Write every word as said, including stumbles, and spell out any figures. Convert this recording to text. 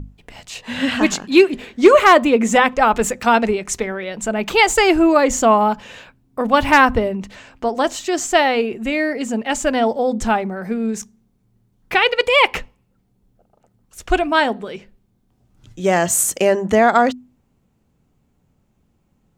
bitch. Which you you had the exact opposite comedy experience, and I can't say who I saw or what happened, but let's just say there is an S N L old-timer who's kind of a dick. Let's put it mildly. Yes, and there are